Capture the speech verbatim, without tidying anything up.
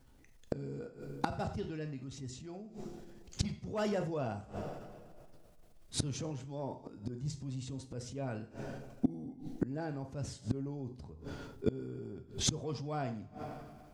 euh, à partir de la négociation, qu'il pourra y avoir ce changement de disposition spatiale où l'un en face de l'autre euh, se rejoignent